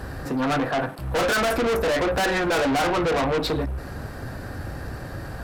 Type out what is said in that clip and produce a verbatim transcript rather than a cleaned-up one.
enseñó a manejar. Otra más que me gustaría contar es la del árbol de Guamúchil.